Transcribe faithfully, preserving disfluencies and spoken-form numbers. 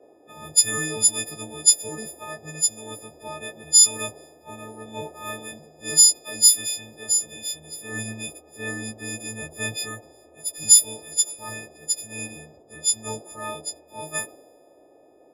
It's peaceful, it's quiet, it's Canadian. There's no crowds.